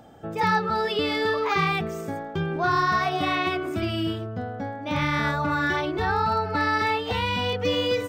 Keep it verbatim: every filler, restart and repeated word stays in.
W, X, Y, and Z. Now I know my A B